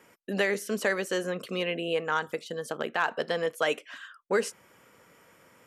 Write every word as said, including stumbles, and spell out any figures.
there's some services in community and nonfiction and stuff like that. But then it's like, we're